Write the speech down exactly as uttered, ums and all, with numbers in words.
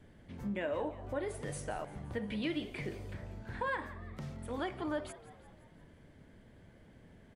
No, what is this though? The Beauty Coupe. Huh, it's a liquid lipstick.